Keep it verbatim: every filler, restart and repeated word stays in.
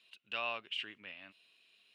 Dog Street Band.